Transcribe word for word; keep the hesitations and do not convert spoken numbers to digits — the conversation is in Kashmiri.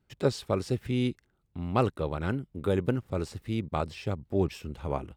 چھُ تس فلسفی ملکہ ونان غٲلبن فلسفی بادشاہ بھوج سُند حوالہٕ۔